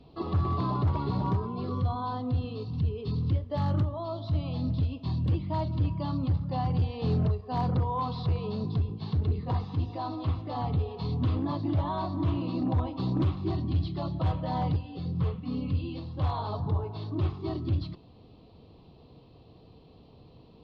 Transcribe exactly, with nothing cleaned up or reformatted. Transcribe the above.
Приходи ко мне скорей, мой хорошенький, приходи ко мне скорей, ненаглядный мой, мне сердечко подари, забери с собой, мне сердечко.